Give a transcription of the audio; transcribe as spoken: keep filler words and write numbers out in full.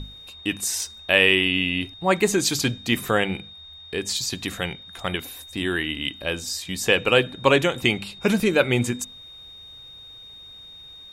it's a... Well, I guess it's just a different... It's just a different kind of theory, as you said. But I but I don't think I don't think that means it's